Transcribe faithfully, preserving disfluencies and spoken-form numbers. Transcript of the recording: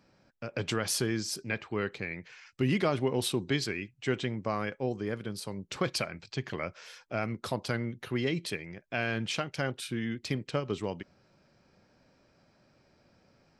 addresses, networking. But you guys were also busy, judging by all the evidence on Twitter in particular, um, content creating. And shout out to Tim Tubb as well.